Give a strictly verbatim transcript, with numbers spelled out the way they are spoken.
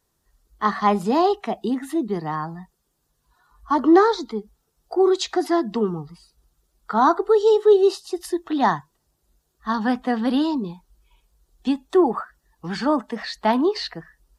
а хозяйка их забирала. Однажды курочка задумалась, как бы ей вывести цыплят. А в это время петух в желтых штанишках